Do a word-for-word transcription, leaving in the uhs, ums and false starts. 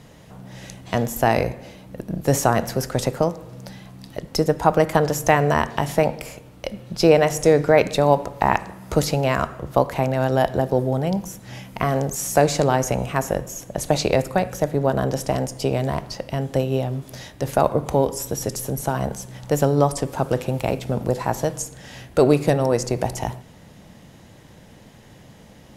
And so the science was critical. Did the public understand that? I think G N S do a great job at putting out volcano alert level warnings and socialising hazards, especially earthquakes. Everyone understands GeoNet and the, um, the felt reports, the citizen science. There's a lot of public engagement with hazards, but we can always do better.